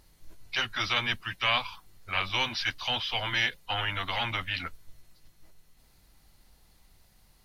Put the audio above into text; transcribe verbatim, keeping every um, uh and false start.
Quelques années plus tard, la zone s'est transformée en une grande ville.